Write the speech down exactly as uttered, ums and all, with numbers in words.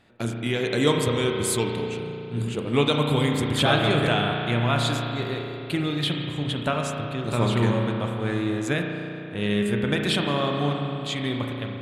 אז היא היום זמרת בסולטור שלה. אני חושב, אני לא יודע מה קורה עם זה בכלל. שאלתי אותה, היא אמרה ש... כאילו, יש שם בחור שם טרס, אתה מכיר את טרס שהוא עומד מאחורי זה, ובאמת יש שם המון שינויים.